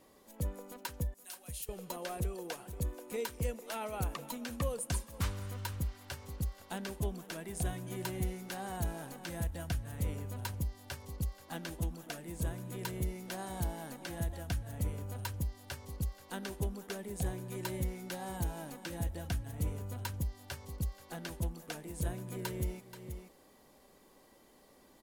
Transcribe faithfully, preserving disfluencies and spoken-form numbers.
Shomba Walowa K M R King Most Anuko mutwalizangilenga ya Adamu na Eva Anuko mutwalizangilenga ya Adamu na Eva Anuko mutwalizangilenga ya Adamu na Eva Anuko mutwalizangilenga